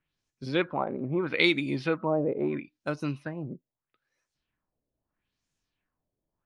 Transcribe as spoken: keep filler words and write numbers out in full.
ziplining. He was eighty. He ziplined at eighty. That's insane.